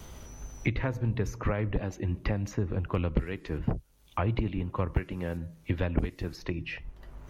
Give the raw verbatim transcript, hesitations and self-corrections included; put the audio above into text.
It has been described as intensive and collaborative, ideally incorporating an evaluative stage.